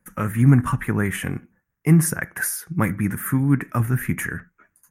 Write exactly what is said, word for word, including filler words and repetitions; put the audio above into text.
of human population, insects might be the food of the future.